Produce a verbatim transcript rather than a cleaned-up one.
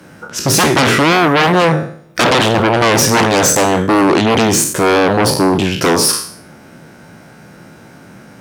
Спасибо большое, Ваня. Опять же, напоминаю, сегодня с нами был юрист Moscow Digital